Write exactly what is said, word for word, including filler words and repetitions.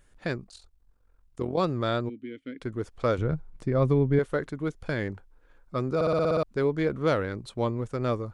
Hence, the one man will be affected with pleasure, the other will be affected with pain, and uh, they will be at variance one with another.